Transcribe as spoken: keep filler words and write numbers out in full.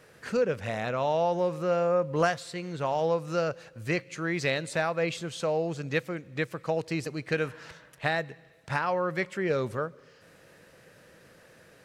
could have had all of the blessings, all of the victories and salvation of souls and different difficulties that we could have had power or victory over.